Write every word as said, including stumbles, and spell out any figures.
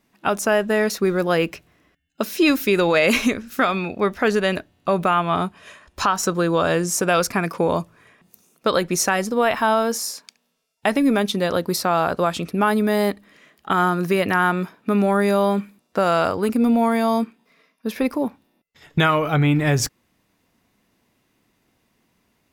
outside there. So we were like a few feet away from where President Obama possibly was. So that was kind of cool. But like besides the White House, I think we mentioned it. Like we saw the Washington Monument, um, the Vietnam Memorial, the Lincoln Memorial. It was pretty cool. Now, I mean, as